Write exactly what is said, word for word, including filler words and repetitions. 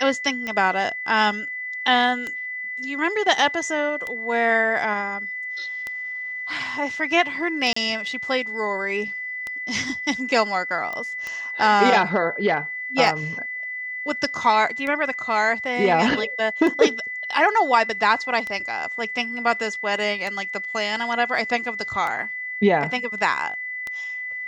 I was thinking about it. Um, and you remember the episode where um, I forget her name. She played Rory in Gilmore Girls. Um, yeah, her. Yeah. Yeah. Um, with the car. Do you remember the car thing? Yeah. And like the like. I don't know why, but that's what I think of. Like thinking about this wedding and like the plan and whatever. I think of the car. Yeah. I think of that.